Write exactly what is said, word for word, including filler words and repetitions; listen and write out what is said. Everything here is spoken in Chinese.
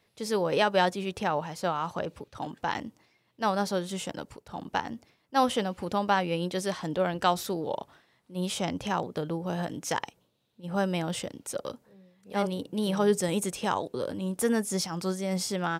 就是我要不要继续跳舞，还是我要回普通班。那我那时候就是选了普通班。那我选了普通班的原因就是很多人告诉我，你选跳舞的路会很窄，你会没有选择。那你你以后就只能一直跳舞了，你真的只想做这件事吗？